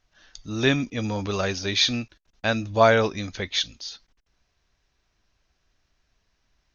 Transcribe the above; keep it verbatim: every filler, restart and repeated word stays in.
limb immobilization, and viral infections.